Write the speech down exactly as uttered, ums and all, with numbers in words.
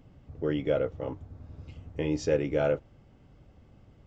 where you got it from. And he said he got it